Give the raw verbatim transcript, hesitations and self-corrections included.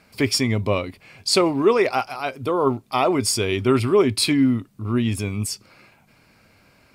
fixing a bug. So really, I, I, there are, I would say there's really two reasons